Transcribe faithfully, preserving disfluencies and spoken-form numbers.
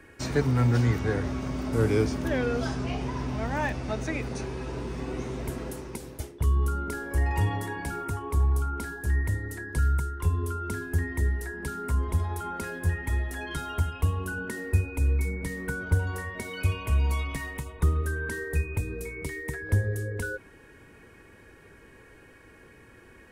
It's hidden underneath there. There it is. There it is. All right, let's eat.